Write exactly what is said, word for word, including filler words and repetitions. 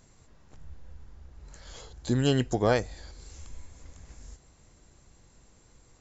ты меня не пугай